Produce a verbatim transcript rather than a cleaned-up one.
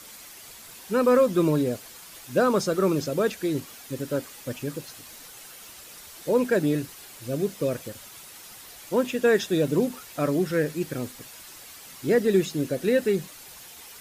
Наоборот, думал я, дама с огромной собачкой — это так по-чеховски. Он кобель, зовут Паркер. Он считает, что я друг, оружие и транспорт. Я делюсь с ним котлетой,